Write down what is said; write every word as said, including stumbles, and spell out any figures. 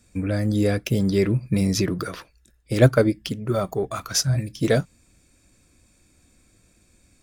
mu langi yaako enjeru n'enzirugavu era kabikkiddwako akasaanikira